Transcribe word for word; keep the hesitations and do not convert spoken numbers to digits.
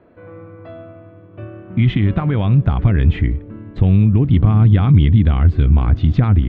于是大卫王打发人去，从罗底巴亚米利的儿子马吉家里